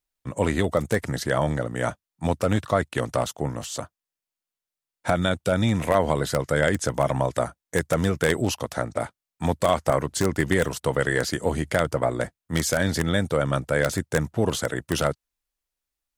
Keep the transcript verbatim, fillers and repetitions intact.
Oli hiukan teknisiä ongelmia, mutta nyt kaikki on taas kunnossa. Hän näyttää niin rauhalliselta ja itsevarmalta, että miltei uskot häntä, mutta ahtaudut silti vierustoveriesi ohi käytävälle, missä ensin lentoemäntä ja sitten purseri pysäyttävät.